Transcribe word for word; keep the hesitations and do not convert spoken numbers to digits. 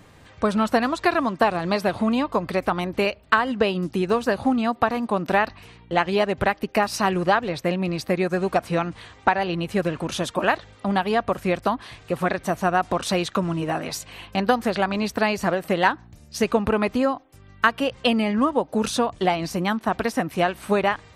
Pues nos tenemos que remontar al mes de junio, concretamente al veintidós de junio, para encontrar la guía de prácticas saludables del Ministerio de Educación para el inicio del curso escolar. Una guía, por cierto, que fue rechazada por seis comunidades. Entonces, la ministra Isabel Celaá se comprometió a que en el nuevo curso la enseñanza presencial fuera